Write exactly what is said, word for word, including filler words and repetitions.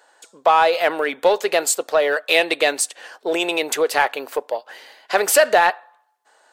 by Emery, both against the player and against leaning into attacking football. Having said that,